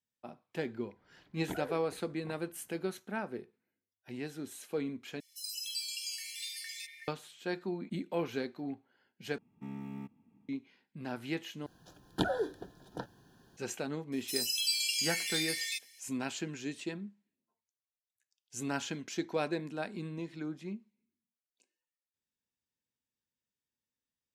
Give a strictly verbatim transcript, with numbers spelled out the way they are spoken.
tego. Nie zdawała sobie nawet z tego sprawy. A Jezus swoim przeniczeniem dostrzegł i orzekł, że na wieczną. Zastanówmy się, jak to jest z naszym życiem, z naszym przykładem dla innych ludzi.